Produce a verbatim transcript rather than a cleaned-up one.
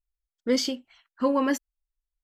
ماشي، هو مثلًا